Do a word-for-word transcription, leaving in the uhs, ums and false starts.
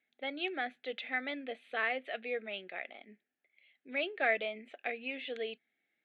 Then you must determine the size of your rain garden. Rain gardens are usually